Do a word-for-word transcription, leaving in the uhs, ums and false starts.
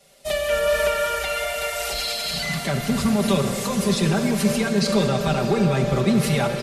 Cartuja Motor, concesionario oficial Skoda para Huelva y provincia.